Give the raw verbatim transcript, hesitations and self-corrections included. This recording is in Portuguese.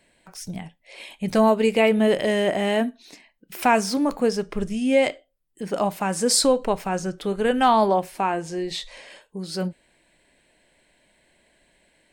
a cozinhar. Então obriguei-me a, a, a faz uma coisa por dia, ou faz a sopa, ou faz a tua granola, ou fazes os